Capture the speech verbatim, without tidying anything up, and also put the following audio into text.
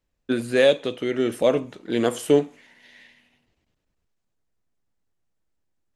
بالذات تطوير الفرد لنفسه.